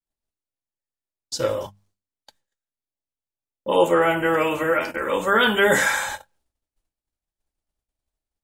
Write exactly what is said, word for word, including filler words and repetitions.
So over, under, over, under, over, under.